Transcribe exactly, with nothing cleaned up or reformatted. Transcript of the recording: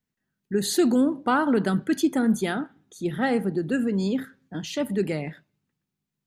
Le second parle d'un petit Indien qui rêve de devenir un chef de guerre.